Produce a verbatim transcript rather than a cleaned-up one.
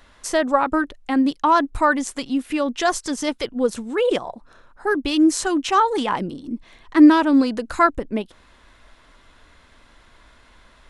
said Robert, "and the odd part is that you feel just as if it was real. Her being so jolly, I mean, and not only the carpet making."